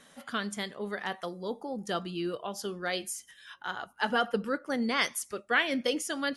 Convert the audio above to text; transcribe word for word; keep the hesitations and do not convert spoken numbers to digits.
content over at the Local W, also writes uh, about the Brooklyn Nets. But Brian, thanks so much